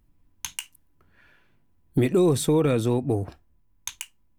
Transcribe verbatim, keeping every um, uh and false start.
Mi ɗo sora zoɓo.